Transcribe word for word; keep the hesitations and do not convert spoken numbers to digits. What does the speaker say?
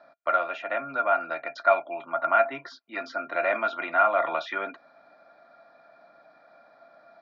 Però deixarem de banda aquests càlculs matemàtics i ens centrarem a esbrinar la relació entre